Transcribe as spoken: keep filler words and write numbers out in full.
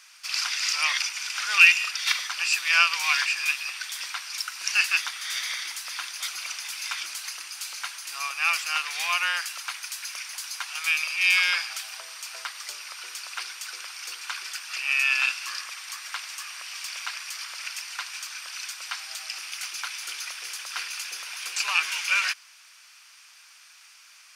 Well, really, that should be out of the water, shouldn't it? So now it's out of the water. I'm in here. And it's a lot, a little better.